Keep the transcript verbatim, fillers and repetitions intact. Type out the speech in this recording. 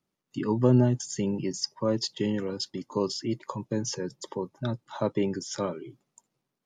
The overnight thing is quite generous because it compensates for not having a salary.